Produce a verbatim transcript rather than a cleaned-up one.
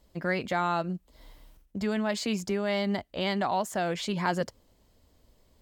a great job doing what she's doing. And also she has a